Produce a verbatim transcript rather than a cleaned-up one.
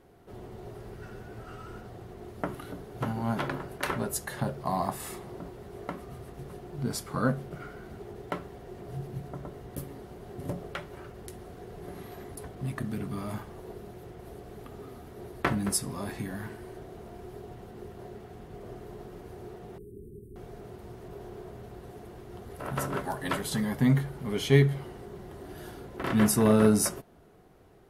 You know what? Let's cut off this part. Make a bit of a peninsula here. That's a bit more interesting, I think, of a shape. Peninsulas